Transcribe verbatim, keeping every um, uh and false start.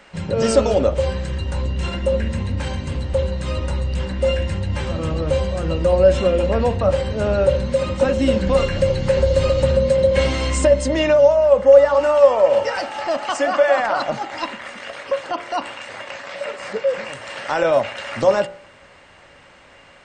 dix secondes. Euh, oh non, non, là, je vois vraiment pas. Euh, vas-y, faut... sept mille euros pour Yarno. Super. Alors, dans la...